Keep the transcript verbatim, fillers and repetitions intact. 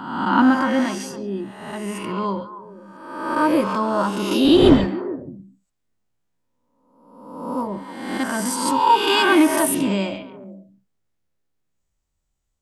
あんま食べないし、あれですけど、パフェと、あとビール。なんか私、チョコ系がめっちゃ好きで、